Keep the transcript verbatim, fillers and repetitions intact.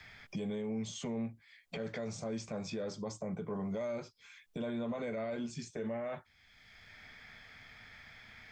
tiene un zoom que alcanza distancias bastante prolongadas. De la misma manera, el sistema